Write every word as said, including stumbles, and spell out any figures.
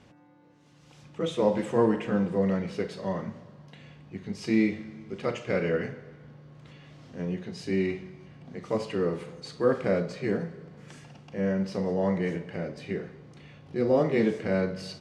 First of all, before we turn the V O ninety-six on, you can see the touchpad area, and you can see a cluster of square pads here and some elongated pads here. The elongated pads